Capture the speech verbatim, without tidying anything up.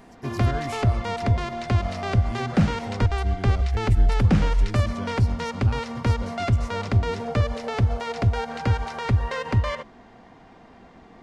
It's very schadenfreude. Uh, Ian Rappaport tweeted out, Patriots quarterback J C Jackson is not expected to travel with